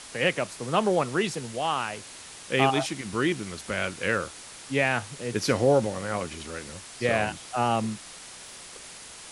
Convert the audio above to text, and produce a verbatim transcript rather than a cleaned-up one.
the hiccups. The number one reason why. Hey, at uh, least you can breathe in this bad air. Yeah. It's, it's a horrible on allergies right now. Yeah. So. Um,